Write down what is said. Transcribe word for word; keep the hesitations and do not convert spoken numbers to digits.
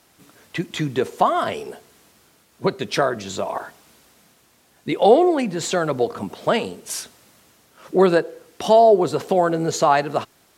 to, to define what the charges are. The only discernible complaints were that Paul was a thorn in the side of the